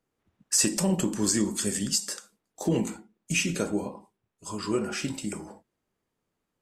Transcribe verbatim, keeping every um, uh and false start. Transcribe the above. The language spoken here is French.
S'étant opposé aux grévistes, Kong Ichikawa rejoint la Shintō.